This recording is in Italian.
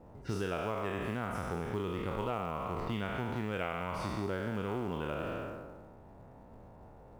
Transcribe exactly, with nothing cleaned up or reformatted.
della Guardia di Finanza come quello di Capodanno a Cortina continueranno, assicura il numero uno della